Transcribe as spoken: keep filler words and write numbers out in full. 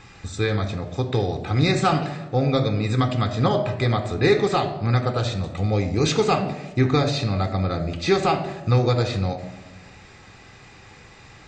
末町の古藤民江さん、音楽水巻町の竹松玲子さん、宗像市の友井よし子さん、行橋市の中村道夫さん、直方市の